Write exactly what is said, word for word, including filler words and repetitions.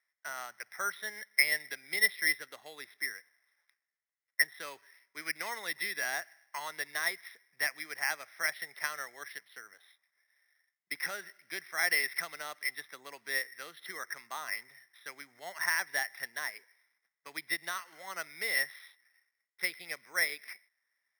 uh, the person and the ministries of the Holy Spirit. And so we would normally do that on the nights that we would have a Fresh Encounter worship service. Because Good Friday is coming up in just a little bit, those two are combined, so we won't have that tonight. But we did not want to miss taking a break